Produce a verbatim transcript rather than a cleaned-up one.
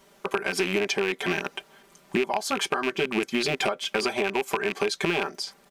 as a unitary command. We have also experimented with using touch as a handle for in-place commands.